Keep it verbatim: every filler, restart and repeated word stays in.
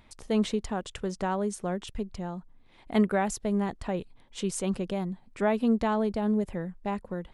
The thing she touched was Dolly's large pigtail, and grasping that tight, she sank again, dragging Dolly down with her, backward.